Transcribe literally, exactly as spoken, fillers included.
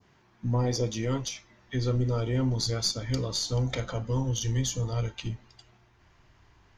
Mais adiante, examinaremos essa relação que acabamos de mencionar aqui.